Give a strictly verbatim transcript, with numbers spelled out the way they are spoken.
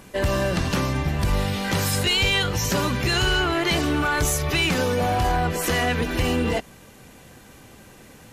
Feels so good, it must be love. It's everything that